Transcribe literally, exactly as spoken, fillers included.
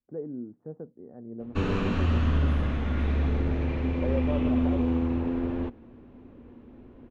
تلاقي الشاشة يعني لما هي